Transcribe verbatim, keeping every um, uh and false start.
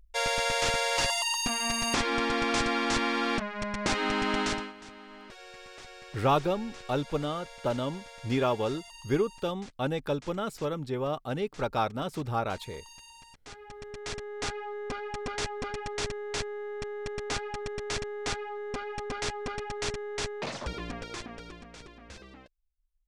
રાગમ, અલ્પના, તનમ, નિરાવલ, વિરુત્તમ અને કલ્પનાસ્વરમ જેવા અનેક પ્રકારના સુધારા છે.